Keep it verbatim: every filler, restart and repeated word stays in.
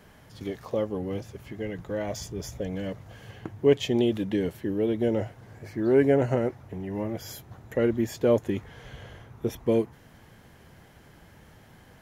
to get clever with if you're going to grass this thing up, which you need to do if you're really going to if you're really going to hunt and you want to try to be stealthy. This boat